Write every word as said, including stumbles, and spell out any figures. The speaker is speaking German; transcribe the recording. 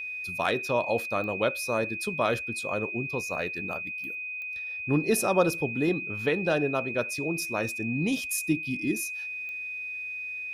weiter auf deiner Webseite, zum Beispiel zu einer Unterseite navigieren. Nun ist aber das Problem, wenn deine Navigationsleiste nicht sticky ist,